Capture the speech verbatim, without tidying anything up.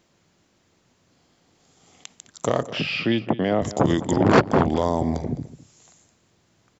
как сшить мягкую игрушку ламу